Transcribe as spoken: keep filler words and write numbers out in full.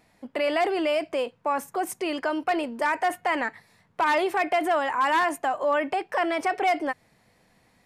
trailer Vile ते POCSO steel कंपनीत जात असताना पाळी फाट्याजवळ आला असता ओव्हरटेक करण्याच्या प्रयत्नात